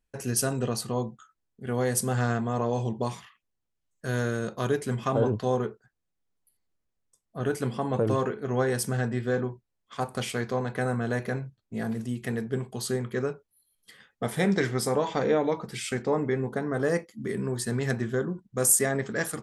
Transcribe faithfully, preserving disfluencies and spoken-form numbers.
لساندرا سراج، رواية اسمها ما رواه البحر. آه، قريت لمحمد حلو. طارق قريت لمحمد حلو. طارق رواية اسمها ديفالو، حتى الشيطان كان ملاكا، يعني دي كانت بين قوسين كده. ما فهمتش بصراحة ايه علاقة الشيطان بانه كان ملاك بانه يسميها ديفالو، بس يعني في الاخر